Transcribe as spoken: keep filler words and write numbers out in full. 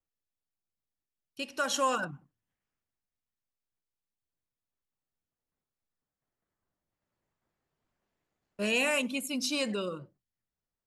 que que tu achou? É, em que sentido?